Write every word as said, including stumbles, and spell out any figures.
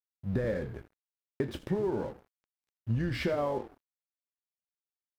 dead. It's plural. You shall